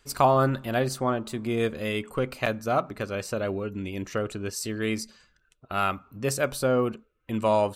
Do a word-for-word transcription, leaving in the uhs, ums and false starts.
It's Colin, and I just wanted to give a quick heads up because I said I would in the intro to this series. Um, this episode involves